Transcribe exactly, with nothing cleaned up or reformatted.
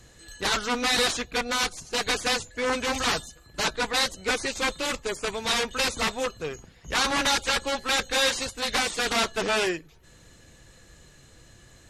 E jumere și cârnați se găsesc pe unde umblați. Dacă vreți, găsiți o turtă să vă mai umpleți la burtă. Ia mânați acum plecări și strigați odată, hăi!